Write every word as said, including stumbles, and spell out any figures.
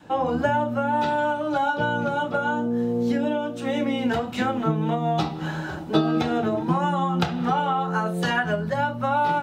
Oh lover, lover, lover, you don't treat me no good no more, no good no more, no more. I said I love her.